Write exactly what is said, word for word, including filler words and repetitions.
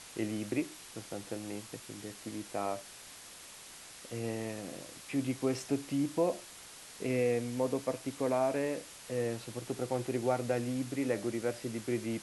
e libri sostanzialmente, quindi attività eh, più di questo tipo, e in modo particolare, eh, soprattutto per quanto riguarda libri, leggo diversi libri di